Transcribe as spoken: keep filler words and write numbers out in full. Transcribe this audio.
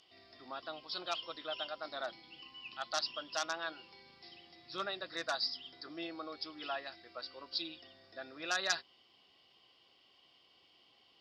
Dumateng Pusenkap Kodik Angkatan Darat atas pencanangan zona integritas demi menuju wilayah bebas korupsi dan wilayah